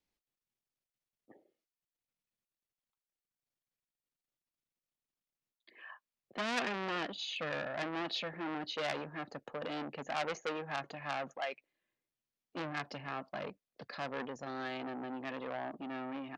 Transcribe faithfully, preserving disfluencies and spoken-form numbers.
That I'm not sure. I'm not sure how much, yeah, you have to put in, 'cause obviously you have to have, like you have to have, like, the cover design, and then you gotta do all you know, you